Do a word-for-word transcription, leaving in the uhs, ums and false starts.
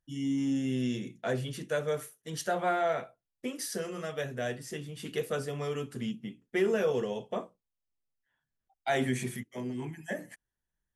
E a gente estava a gente tava pensando, na verdade, se a gente quer fazer uma Eurotrip pela Europa, aí justifica o nome, né?